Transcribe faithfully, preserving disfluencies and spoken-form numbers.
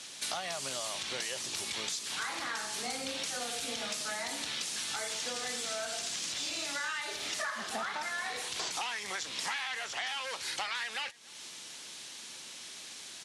I am a very ethical person. I have many Filipino friends. Our children grew up eating rice. White rice. I'm as bad as hell, and I'm not...